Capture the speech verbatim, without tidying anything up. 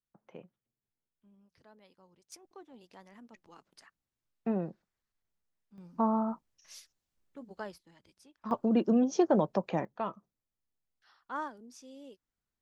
같아. 음, 그러면 이거 우리 친구 중 의견을 한번 모아보자. 응. 음, 아, 또 뭐가 있어야 되지? 아, 우리 음식은 어떻게 할까? 아, 음식.